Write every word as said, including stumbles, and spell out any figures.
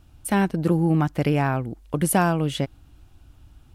padesát druhů materiálů od záložek,